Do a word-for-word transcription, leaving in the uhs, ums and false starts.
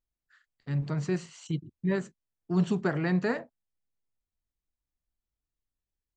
Entonces, si tienes un super lente,